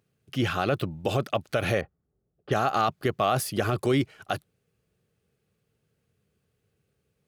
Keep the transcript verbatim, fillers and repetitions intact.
کی حالت بہت ابتر ہے۔ کیا آپ کے پاس یہاں کوئی